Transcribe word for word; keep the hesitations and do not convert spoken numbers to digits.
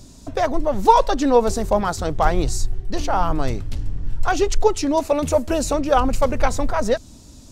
Pergunta, volta de novo essa informação aí, país. Deixa a arma aí. A gente continua falando sobre apreensão de arma de fabricação caseira.